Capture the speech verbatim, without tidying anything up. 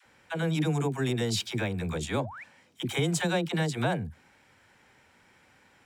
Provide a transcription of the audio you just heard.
하는 이름으로 불리는 시기가 있는 거죠. 이 개인차가 있긴 하지만